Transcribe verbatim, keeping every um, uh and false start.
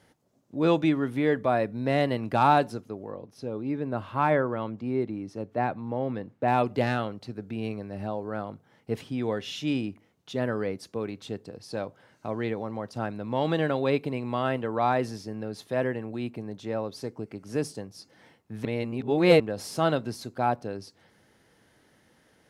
will be revered by men and gods of the world. So even the higher realm deities at that moment bow down to the being in the hell realm if he or she generates bodhicitta. So I'll read it one more time. The moment an awakening mind arises in those fettered and weak in the jail of cyclic existence, the son of the Sukatas